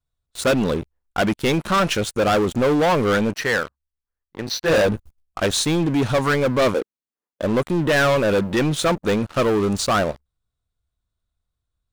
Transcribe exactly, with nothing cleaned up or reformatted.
Suddenly, I became conscious that I was no longer in the chair. Instead, I seemed to be hovering above it, and looking down at a dim something huddled in silence.